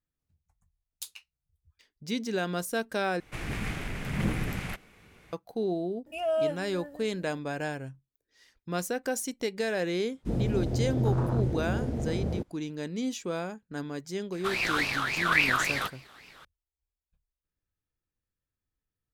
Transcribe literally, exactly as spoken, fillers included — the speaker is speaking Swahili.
Jiji la Masaka kuu inayokwenda Mbarara. Masaka City Gallery ndilo jengo kubwa zaidi kulinganishwa na majengo yote jijini Masaka.